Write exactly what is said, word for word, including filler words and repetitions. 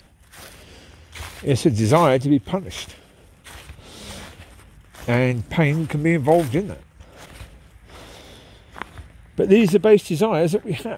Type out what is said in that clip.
It's a desire to be punished. And pain can be involved in that. But these are base desires that we have.